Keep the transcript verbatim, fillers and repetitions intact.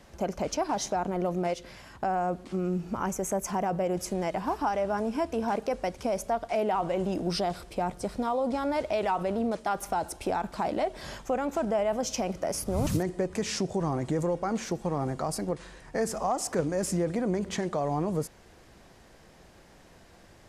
Թե չէ, հաշվի առնելով մեր այս ասած հարաբերությունները, հա, հարևանի հետ իհարկե պետք է այստեղ էլ ավելի ուժեղ P R տեխնոլոգիաներ, էլ ավելի մտածված P R քայլեր, որոնք որ դեռևս չենք տեսնում։ Մենք պետք է շուխուր անենք, Եվրոպայում շուխուր անենք, ասենք որ այս ազգը, այս երկիրը մենք չենք կարողանում